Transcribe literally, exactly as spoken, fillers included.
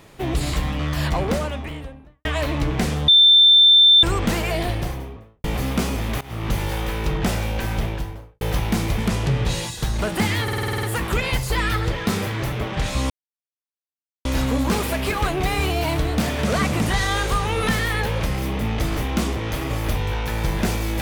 I wanna be the man to be. But there's a creature who moves like you and me, like a devil man.